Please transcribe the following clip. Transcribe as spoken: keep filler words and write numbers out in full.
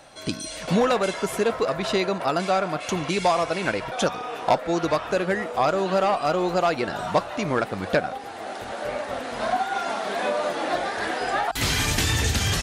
மூலவருக்கு சிறப்பு அபிஷேகம், அலங்காரம் மற்றும் தீபாராதனை நடைபெற்றது. அப்போது பக்தர்கள் அரோகரா அரோகரா என பக்தி முழக்கமிட்டனர்.